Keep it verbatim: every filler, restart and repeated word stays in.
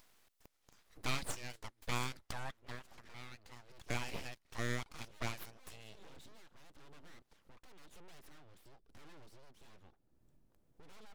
This is the best old North American flathead pool and basin tea. 我现在回头的话，我干嘛去卖差五十？台湾五十一 T F？ 我台湾